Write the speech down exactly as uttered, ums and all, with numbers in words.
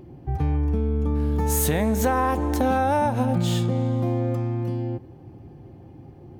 Things I touch